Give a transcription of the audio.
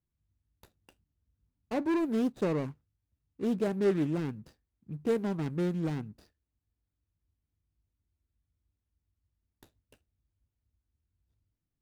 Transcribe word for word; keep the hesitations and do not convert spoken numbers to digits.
ọ bụrụ na ị chọrọ ịga Maryland nke nọ na mainland,